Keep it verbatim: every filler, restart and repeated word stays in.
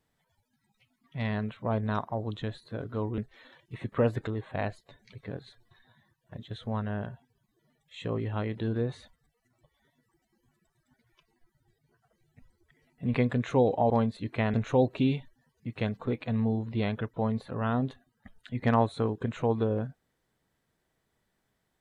And right now I will just uh, go read. If you press the key fast, because I just want to show you how you do this. And you can control all points. You can control key, you can click and move the anchor points around. You can also control the